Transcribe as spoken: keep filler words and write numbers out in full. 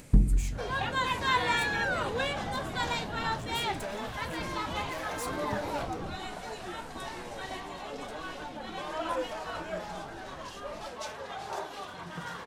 For sure.